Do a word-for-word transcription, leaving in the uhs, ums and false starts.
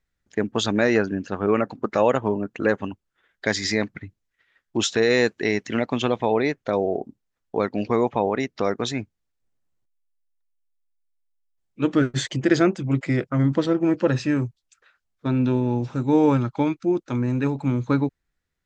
tiempos a medias, mientras juego en la computadora, juego en el teléfono, casi siempre. ¿Usted eh, tiene una consola favorita o, o algún juego favorito, algo así? No, pues qué interesante, porque a mí me pasa algo muy parecido. Cuando juego en la compu, también dejo como un juego